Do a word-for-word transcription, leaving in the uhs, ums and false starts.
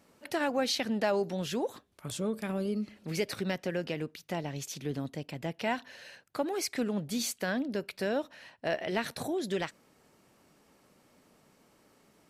Docteur Awa Cherndao, bonjour. Bonjour Caroline. Vous êtes rhumatologue à l'hôpital Aristide Le Dantec à Dakar. Comment est-ce que l'on distingue, docteur, euh, l'arthrose de la...